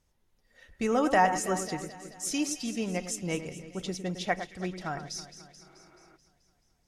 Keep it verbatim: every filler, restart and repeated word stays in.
Below that is listed C. Stevie Nicks naked, which has been checked three times.